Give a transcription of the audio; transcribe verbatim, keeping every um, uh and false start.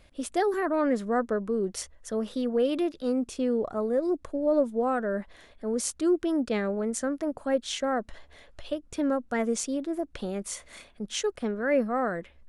He still had on his rubber boots, so he waded into a little pool of water and was stooping down when something quite sharp picked him up by the seat of the pants and shook him very hard.